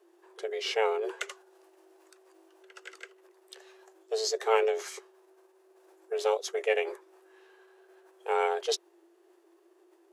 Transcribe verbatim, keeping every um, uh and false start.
to be shown. This is the kind of results we're getting. Uh, just